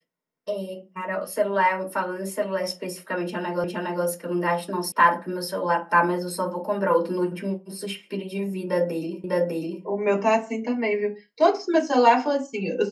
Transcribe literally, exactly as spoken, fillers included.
É, cara, o celular, falando em celular especificamente, é um negócio, é um negócio que eu não gasto não, citado que o meu celular tá, mas eu só vou comprar outro no último suspiro de vida dele, vida dele. O meu tá assim também, viu? Todos os meus celulares foram assim, eu